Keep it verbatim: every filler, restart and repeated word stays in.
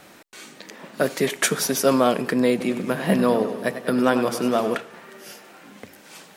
Ydy'r trowsus yma yn gwneud i fy mhenol ymddangos yn fawr?